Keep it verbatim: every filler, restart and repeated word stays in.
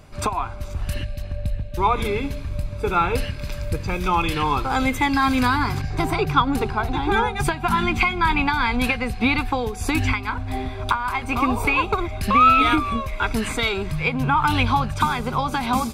Tyres. Right here, today, for ten ninety-nine. For only ten ninety-nine. Does he come with the coat hanger? So for only ten ninety-nine, you get this beautiful suit hanger. Uh, as you can oh. see, the yeah, I can see. It not only holds ties, it also holds